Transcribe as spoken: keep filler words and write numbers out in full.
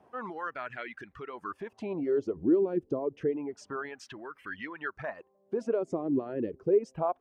Learn more about how you can put over fifteen years of real-life dog training experience to work for you and your pet. Visit us online at clays top